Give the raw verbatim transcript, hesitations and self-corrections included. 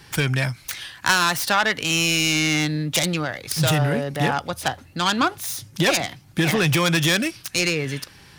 firm now? Uh, I started in January, so January, about, yep. what's that, nine months? Yep. Yeah. Beautiful. Yeah. Enjoying the journey? It is. It's